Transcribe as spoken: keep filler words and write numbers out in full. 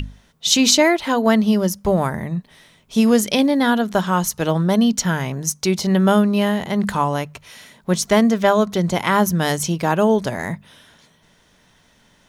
She shared how when he was born, he was in and out of the hospital many times due to pneumonia and colic, which then developed into asthma as he got older.